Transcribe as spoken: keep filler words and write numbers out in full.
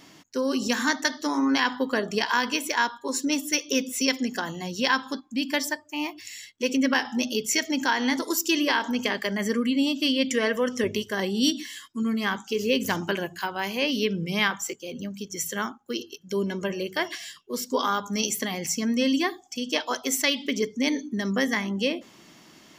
तो यहाँ तक तो उन्होंने आपको कर दिया। आगे से आपको उसमें से एच सी एफ निकालना है। ये आप खुद भी कर सकते हैं, लेकिन जब आपने एच सी एफ निकालना है तो उसके लिए आपने क्या करना है, ज़रूरी नहीं है कि ये ट्वेल्व और थर्टी का ही उन्होंने आपके लिए एग्जाम्पल रखा हुआ है। ये मैं आपसे कह रही हूँ कि जिस तरह कोई दो नंबर लेकर उसको आपने इस तरह एल सी एम ले लिया, ठीक है, और इस साइड पर जितने नंबर्स आएंगे